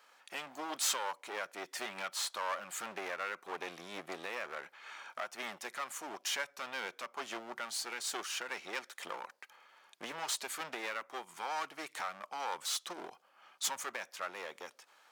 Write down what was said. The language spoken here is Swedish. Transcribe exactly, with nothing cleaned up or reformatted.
En god sak är att vi tvingats ta en funderare på det liv vi lever. Att vi inte kan fortsätta nöta på jordens resurser är helt klart. Vi måste fundera på vad vi kan avstå som förbättrar läget.